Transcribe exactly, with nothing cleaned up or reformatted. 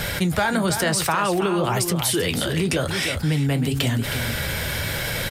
Mine børn er hos deres far og Ole udrejst, det betyder ikke noget, ligeglad. Men man vil gerne.